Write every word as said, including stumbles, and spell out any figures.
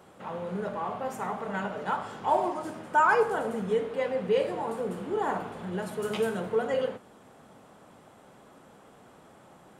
அவங்க வந்து இந்த பாவக்காய் சாப்பிட்றதுனால பார்த்தீங்கன்னா அவங்களுக்கு வந்து தாய்ப்பால் வந்து இயற்கையாகவே வேகமாக வந்து ஊற ஆரம்பிக்கும். நல்லா சுரந்து அந்த குழந்தைகளுக்கு